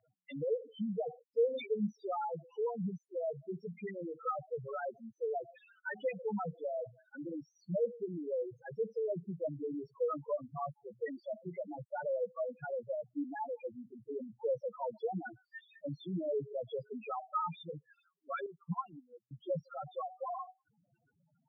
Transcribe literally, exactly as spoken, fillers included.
And they, he's like fully in stride, pulling his sled, disappearing across the horizon. So like, I can't pull my sled, I'm getting smoked in the race. I just feel like I'm doing this quote-unquote impossible thing. So I pick up my satellite phone, how does that be matter, as you can see, and of course I call Jenna, and she knows that just been dropped off. She goes, why are you calling me? You just got dropped off.